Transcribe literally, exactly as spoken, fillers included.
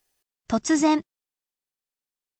突然。